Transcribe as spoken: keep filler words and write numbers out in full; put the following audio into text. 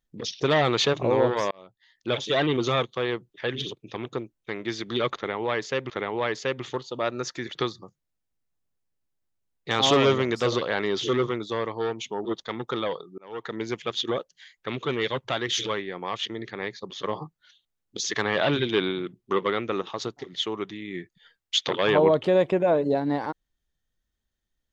بس لا، انا شايف ان هو هو لو في انمي ظهر طيب حلو، انت ممكن تنجذب ليه اكتر. يعني هو هيسيب يعني هو هيسيب الفرصه بقى الناس كتير تظهر. يعني سول اه ليفنج ده ز... بصراحة. يعني سول ليفنج ظهر هو مش موجود، كان ممكن لو لو هو كان بينزل في نفس الوقت كان ممكن يغطي عليه شويه. ما اعرفش مين كان هيكسب بصراحه، بس كان هيقلل البروباجندا اللي حصلت للسولو دي مش طبيعيه هو برضه. كده كده يعني